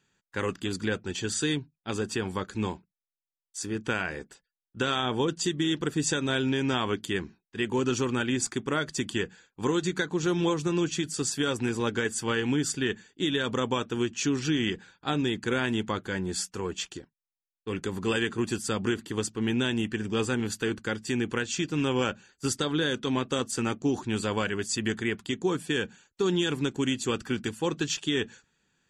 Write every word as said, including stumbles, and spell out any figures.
Короткий взгляд на часы, а затем в окно. Светает. Да, вот тебе и профессиональные навыки. Три года журналистской практики, вроде как уже можно научиться связно излагать свои мысли или обрабатывать чужие, а на экране пока не строчки. Только в голове крутятся обрывки воспоминаний, и перед глазами встают картины прочитанного, заставляя то мотаться на кухню, заваривать себе крепкий кофе, то нервно курить у открытой форточки,